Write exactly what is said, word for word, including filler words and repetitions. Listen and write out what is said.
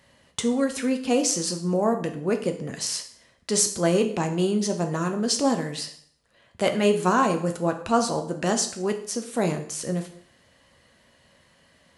two or three cases of morbid wickedness, displayed by means of anonymous letters, that may vie with what puzzled the best wits of France in a